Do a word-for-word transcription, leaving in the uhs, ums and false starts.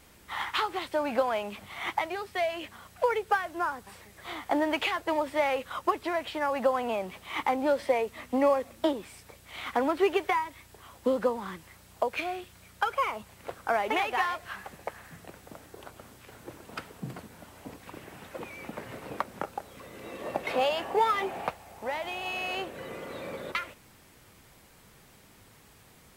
how fast are we going? And you'll say, forty-five knots. And then the captain will say, what direction are we going in? And you'll say, northeast. And once we get that, we'll go on. Okay? Okay. All right, makeup. Take one. Ready?